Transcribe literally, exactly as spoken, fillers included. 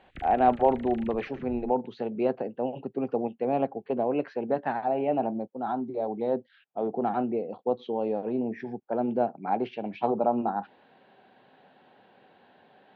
انا برضو ب- بشوف ان برضو سلبياتها، انت ممكن تقول لي طب وانت مالك وكده، اقول لك سلبياتها عليا انا لما يكون عندي اولاد او يكون عندي اخوات صغيرين ويشوفوا الكلام ده، معلش انا مش هقدر امنع